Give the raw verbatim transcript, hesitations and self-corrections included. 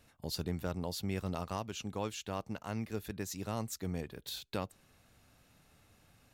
Außerdem werden aus mehreren arabischen Golfstaaten Angriffe des Irans gemeldet. Da